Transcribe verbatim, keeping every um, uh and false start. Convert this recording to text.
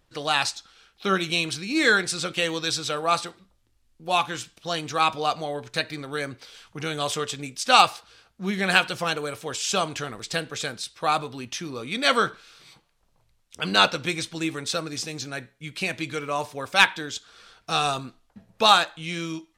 the last thirty games of the year and says, okay, well, this is our roster. Walker's playing drop a lot more. We're protecting the rim. We're doing all sorts of neat stuff. We're going to have to find a way to force some turnovers. ten percent is probably too low. You never, I'm not the biggest believer in some of these things, and I, you can't be good at all four factors. Um, but you